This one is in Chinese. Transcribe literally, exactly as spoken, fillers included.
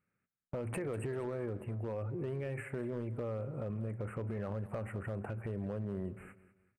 呃，这个其实我也有听过，应该是用一个呃那个手柄，然后你放手上，它可以模拟